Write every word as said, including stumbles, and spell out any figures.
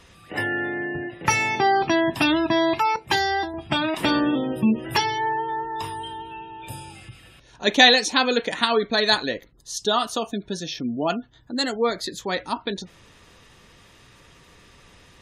Okay, let's have a look at how we play that lick. Starts off in position one, and then it works its way up into